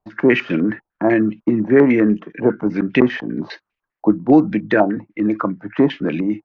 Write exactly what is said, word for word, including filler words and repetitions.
illustration and invariant representations could both be done in a computationally